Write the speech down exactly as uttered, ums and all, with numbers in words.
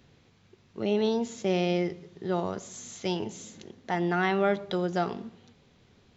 Women say those things, but never do them.